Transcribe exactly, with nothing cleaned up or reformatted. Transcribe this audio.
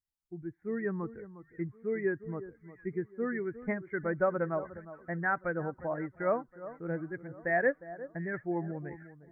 Ubesurya mutter. In Surya it's mutter. Because Surya was captured by David HaMelech and not by the whole Klal Yisrael, so it has a different status, and therefore more makes.